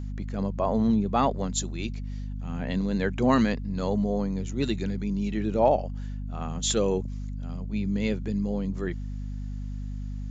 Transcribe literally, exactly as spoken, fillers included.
become about only about once a week, uh, and when they're dormant, no mowing is really going to be needed at all. Uh, so uh, we may have been mowing very